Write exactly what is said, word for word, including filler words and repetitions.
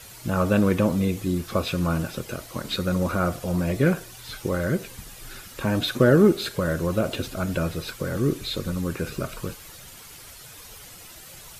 Now then we don't need the plus or minus at that point. So then we'll have omega squared times square root squared. Well, that just undoes a square root. So then we're just left with